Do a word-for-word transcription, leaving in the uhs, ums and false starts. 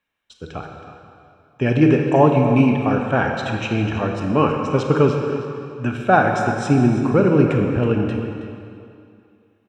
the time. The idea that all you need are facts to change hearts and minds. That's because the facts that seem incredibly compelling to you